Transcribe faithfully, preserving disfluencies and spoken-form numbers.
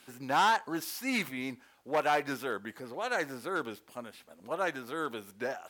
is not receiving what I deserve, because what I deserve is punishment. What I deserve is death.